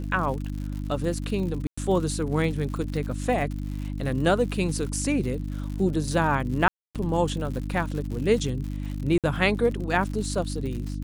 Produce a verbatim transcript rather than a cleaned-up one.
out of his kingdom before this arrangement could take effect, and another king succeeded who desired not the promotion of the Catholic religion, neither hankered after subsidies,